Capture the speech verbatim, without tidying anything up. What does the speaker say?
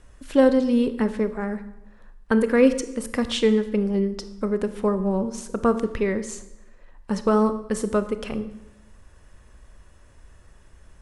Fleur-de-lis everywhere, and the great escutcheon of England over the four walls, above the piers, as well as above the king.